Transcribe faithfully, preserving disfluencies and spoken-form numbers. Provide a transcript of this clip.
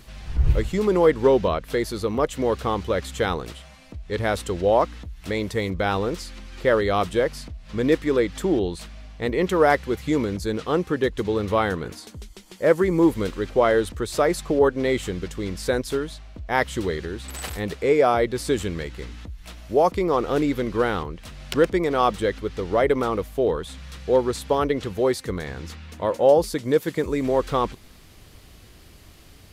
A humanoid robot faces a much more complex challenge. It has to walk, maintain balance, carry objects, manipulate tools, and interact with humans in unpredictable environments. Every movement requires precise coordination between sensors, actuators, and A I decision-making. Walking on uneven ground, gripping an object with the right amount of force, or responding to voice commands are all significantly more complex.